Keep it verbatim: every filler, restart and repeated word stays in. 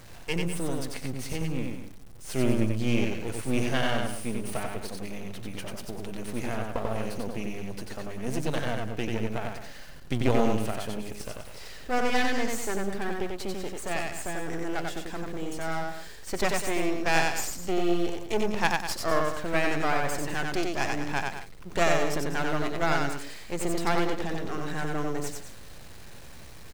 influence continue through the year if we have you know, fabrics not being able to be transported, if we have buyers not being able to come in? Is it going to have a big impact beyond Fashion Week itself? Well, the analysts and kind of big chief execs um, in the luxury companies are suggesting that the impact of coronavirus and how deep that impact goes and how long it runs is entirely dependent on how long this